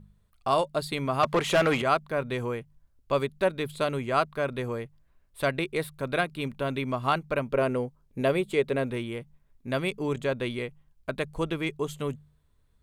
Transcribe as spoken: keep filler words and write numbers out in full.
ਆਓ ਅਸੀਂ ਮਹਾਪੁਰਸ਼ਾਂ ਨੂੰ ਯਾਦ ਕਰਦੇ ਹੋਏ, ਪਵਿੱਤਰ ਦਿਵਸਾਂ ਨੂੰ ਯਾਦ ਕਰਦੇ ਹੋਏ, ਸਾਡੀ ਇਸ ਕਦਰਾਂ ਕੀਮਤਾਂ ਦੀ ਮਹਾਨ ਪਰੰਪਰਾ ਨੂੰ ਨਵੀਂ ਚੇਤਨਾ ਦਈਏ, ਨਵੀਂ ਊਰਜਾ ਦਈਏ ਅਤੇ ਖੁਦ ਵੀ ਉਸ ਨੂੰ